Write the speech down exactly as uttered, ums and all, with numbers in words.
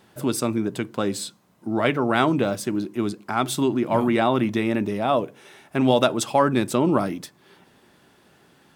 It was something that took place right around us. It was it was absolutely our reality day in and day out. And while that was hard in its own right,